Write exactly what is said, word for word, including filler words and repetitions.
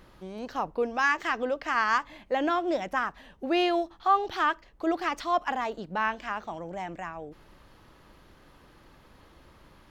ขอบคุณมากค่ะคุณลูกค้าแล้วนอกเหนือจากวิวห้องพักคุณลูกค้าชอบอะไรอีกบ้างคะของโรงแรมเรา